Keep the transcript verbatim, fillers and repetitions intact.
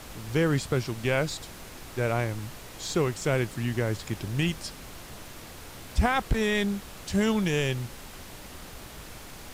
a very special guest that I am so excited for you guys to get to meet. Tap in, tune in,